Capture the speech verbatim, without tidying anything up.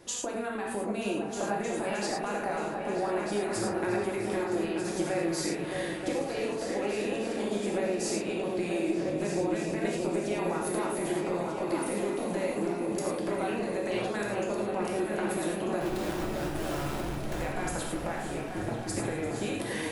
Σου έγιναν με αφορμή το βραβείο Θαλάσσια Πάρκα που ανακήρυξαν την κυβέρνηση. Και εγώ τελείωσα πολύ η κυβέρνηση είπε ότι δεν μπορεί, δεν έχει το δικαίωμα αυτό, ότι αμφισβητούνται, ότι προκαλούνται τελεσμένα τέλος πάντων που αμφισβητούνται την κατάσταση που υπάρχει στην περιοχή.